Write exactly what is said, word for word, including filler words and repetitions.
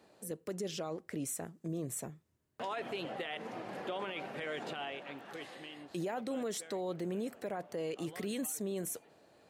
поддержал Криса Минса. Я думаю, что Доминик Перротте и Крис Минс